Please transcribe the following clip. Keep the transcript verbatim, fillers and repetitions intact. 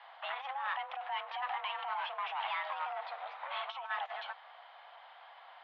Pentru că încearcă înainte de a fi major.